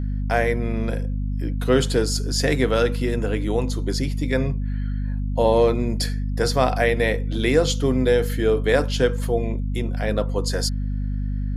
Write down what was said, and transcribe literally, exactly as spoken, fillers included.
ein größtes Sägewerk hier in der Region zu besichtigen. Und das war eine Lehrstunde für Wertschöpfung in einer Prozess.